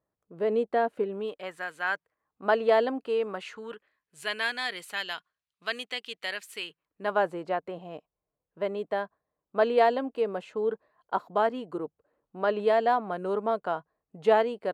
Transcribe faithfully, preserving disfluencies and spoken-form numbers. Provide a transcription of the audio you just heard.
ونیتا فلمی اعزازات ملیالم کے مشہور زنانہ رسالہ ونیتا کی طرف سے نوازے جاتے ہیں۔ ونیتا ملیالم کے مشہور اخباری گروپ ملیالا منورما کا جاری کردہ